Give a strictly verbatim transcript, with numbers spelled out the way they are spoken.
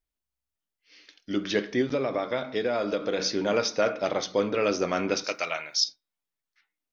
L'objectiu de la vaga era el de pressionar l'Estat a respondre a les demandes catalanes.